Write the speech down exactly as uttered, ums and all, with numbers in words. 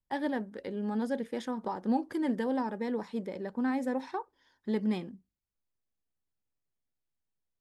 اغلب المناظر اللي فيها شبه بعض. ممكن الدولة العربية الوحيدة اللي اكون عايزة اروحها لبنان.